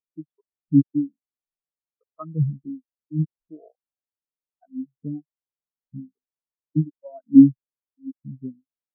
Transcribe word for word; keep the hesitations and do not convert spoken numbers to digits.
confused. The thunder had been once before, and was down in the botany and the ground.